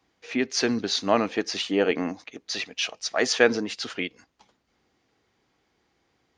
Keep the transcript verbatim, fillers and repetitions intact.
vierzehn- bis neunundvierzig-Jährigen gibt sich mit Schwarz-Weiß-Fernsehen nicht zufrieden.